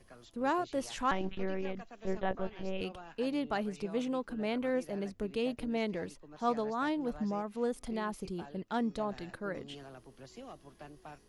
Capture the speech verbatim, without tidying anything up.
Throughout this trying period, Sir Douglas Haig, aided by his divisional commanders and his brigade commanders, held the line with marvelous tenacity and undaunted courage.